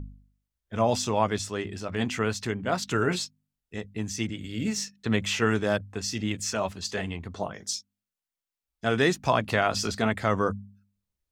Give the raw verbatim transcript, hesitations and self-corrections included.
It also obviously is of interest to investors in, in C D Es to make sure that the C D itself is staying in compliance. Now, today's podcast is going to cover